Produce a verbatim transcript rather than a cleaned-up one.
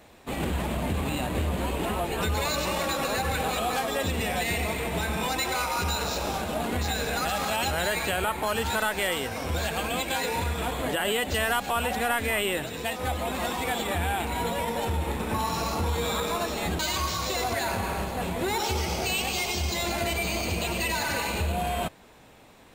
अरे चेहरा पॉलिश करा के आइए, जाइए चेहरा पॉलिश करा के आइए।